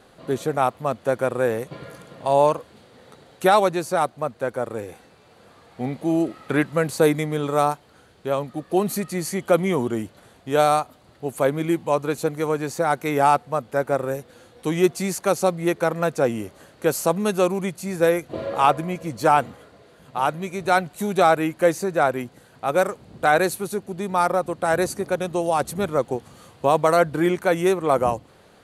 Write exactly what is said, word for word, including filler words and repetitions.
Patient आत्महत्या कर रहे हैं और क्या वजह से आत्महत्या कर रहे हैं, उनको ट्रीटमेंट सही नहीं मिल रहा या उनको कौन सी चीज़ की कमी हो रही या वो फैमिली बॉदरेशन के वजह से आके यहाँ आत्महत्या कर रहे हैं। तो ये चीज़ का सब ये करना चाहिए कि सब में ज़रूरी चीज़ है आदमी की जान। आदमी की जान क्यों जा रही, कैसे जा रही। अगर टायरेस पे से कूदी मार रहा तो टायरेस के कने दो वॉचमैन रखो, वहाँ बड़ा ड्रिल का ये लगाओ।